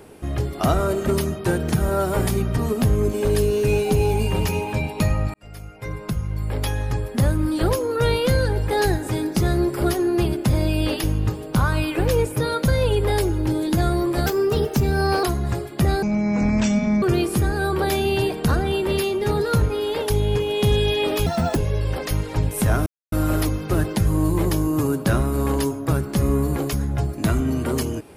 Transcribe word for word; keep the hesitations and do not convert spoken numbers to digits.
आलुम तथाई पुनी